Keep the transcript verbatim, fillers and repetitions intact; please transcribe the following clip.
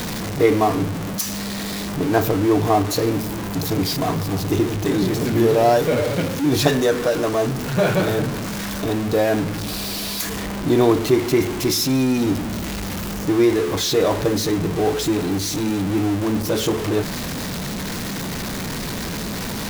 Hey man, would never be yung hard time. Things used to be alright. You shouldn't have put them in. Um, and um, you know, to, to, to see the way that we're set up inside the box here and see, you know, one Thistle player